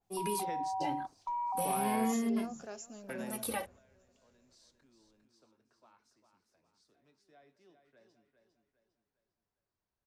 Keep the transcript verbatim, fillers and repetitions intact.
ビジュアルみたいな。えー、красный глаз. こんなキラ。